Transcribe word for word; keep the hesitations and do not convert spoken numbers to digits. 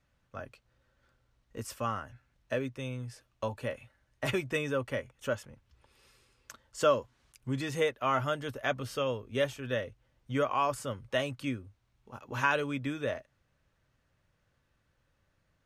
Like, it's fine. Everything's okay. Everything's okay. Trust me. So, we just hit our hundredth episode yesterday. You're awesome. Thank you. How do we do that?